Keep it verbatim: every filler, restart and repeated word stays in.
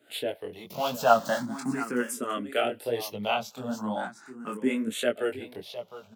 shepherd. He points out that in the twenty-third Psalm, God plays the masculine role of being the shepherd who